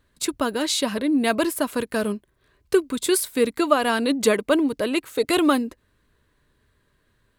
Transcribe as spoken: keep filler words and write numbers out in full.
چھ پگاہ شہرٕ نیبر سفر کرن تہٕ بہٕ چھس فرقہ وارانہٕ جھڑپن متعلق فکر مند۔